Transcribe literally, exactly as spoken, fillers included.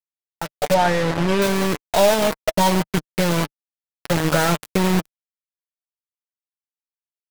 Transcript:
acquire nearly all quality skills from grassroots